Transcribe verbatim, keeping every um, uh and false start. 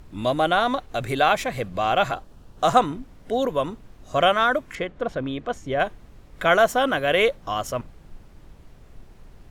मम नाम अभिलाषहेब्बारः। अहं पूर्वं होरनाडुक्षेत्रसमीपस्य कळसनगरे आसम्।